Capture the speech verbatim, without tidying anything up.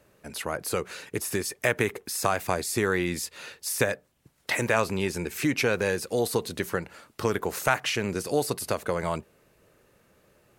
Right. So it's this epic sci-fi series set ten thousand years in the future. There's all sorts of different political factions. There's all sorts of stuff going on.